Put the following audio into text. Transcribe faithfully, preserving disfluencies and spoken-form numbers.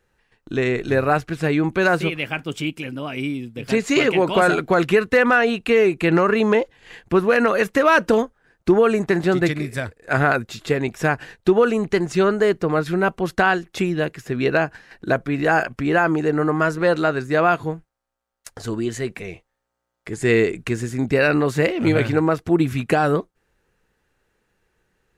le, le raspes ahí un pedazo. Sí, dejar tus chicles, ¿no? Ahí dejar sí, sí, cualquier, cual, cualquier tema ahí que, que no rime. Pues bueno, este vato tuvo la intención Chichen de que... Ajá, Chichen Itzá. Tuvo la intención de tomarse una postal chida, que se viera la pirá, pirámide, no nomás verla desde abajo, subirse y que, que, se, que se sintiera, no sé, me Ajá. imagino más purificado.